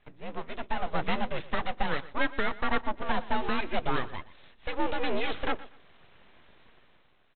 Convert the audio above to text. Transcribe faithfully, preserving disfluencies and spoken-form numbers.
Desenvolvida pelo governo do estado pela FUNAPAR para a população mais idosa. Segundo o ministro,